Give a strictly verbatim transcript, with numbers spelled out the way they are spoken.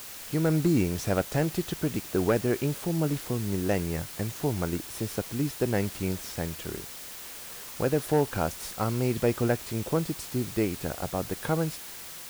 Human beings have attempted to predict the weather informally for millennia and formally since at least the nineteenth century. Weather forecasts are made by collecting quantitative data about the current